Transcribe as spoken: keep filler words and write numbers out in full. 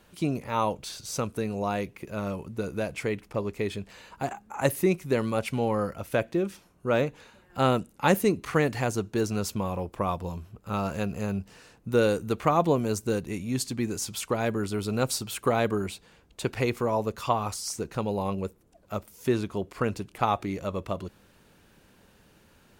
Taking out something like uh, the, that trade publication, I, I think they're much more effective, right? Um, I think print has a business model problem, uh, and and the the problem is that it used to be that subscribers, there's enough subscribers to pay for all the costs that come along with a physical printed copy of a public.